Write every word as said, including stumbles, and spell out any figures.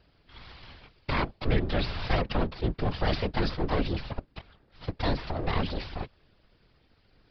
Plus de cinquante-huit pour cent, c'est un sondage I F O P. C'est un sondage I F O P.